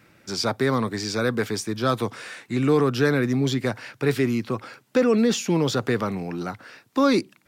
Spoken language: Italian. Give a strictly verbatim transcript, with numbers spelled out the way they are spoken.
Sapevano che si sarebbe festeggiato il loro genere di musica preferito, però nessuno sapeva nulla. Poi